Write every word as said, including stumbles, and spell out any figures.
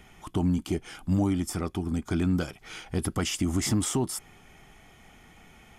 в томнике «Мой литературный календарь». Это почти восемьсот